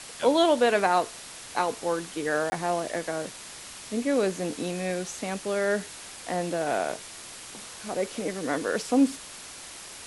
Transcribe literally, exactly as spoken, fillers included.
a little bit of out, outboard gear. I had like a, I think it was an Emu sampler and uh, God, I can't even remember some